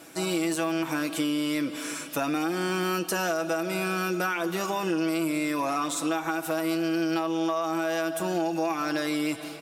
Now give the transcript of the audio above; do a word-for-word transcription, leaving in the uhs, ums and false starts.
عزيز حكيم فمن تاب من بعد ظلمه وأصلح فإن الله يتوب عليه